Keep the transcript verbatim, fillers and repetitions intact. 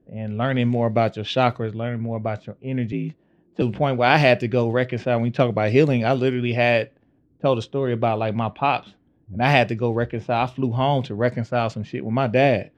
and learning more about your chakras, learning more about your energy, to the point where I had to go reconcile. When you talk about healing, I literally had told a story about like my pops, and I had to go reconcile. I flew home to reconcile some shit with my dad.